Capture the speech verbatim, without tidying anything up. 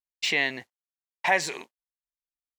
has